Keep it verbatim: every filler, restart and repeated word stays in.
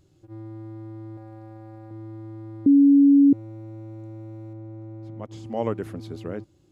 It's much smaller differences, right?